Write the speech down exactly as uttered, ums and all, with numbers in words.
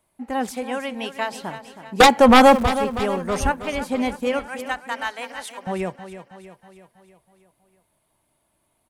Entra el Señor en mi casa, ya ha tomado posición. Los ángeles en el cielo no están tan alegres como yo.